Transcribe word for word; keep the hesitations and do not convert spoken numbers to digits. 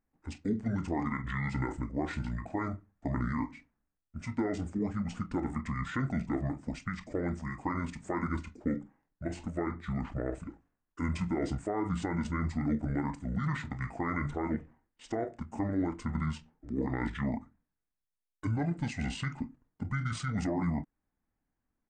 has openly targeted Jews and ethnic Russians in Ukraine for many years. In two thousand four, he was kicked out of Viktor Yushchenko's government for speech calling for Ukrainians to fight against a, quote, Muscovite Jewish mafia. And in two thousand five, he signed his name to an open letter to the leadership of Ukraine entitled, Stop the Criminal Activities of Organized Jewry. And none of this was a secret. The B B C was already